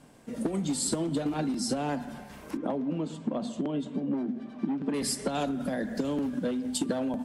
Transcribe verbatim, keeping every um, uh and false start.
condição de analisar algumas situações, como emprestar um cartão e tirar uma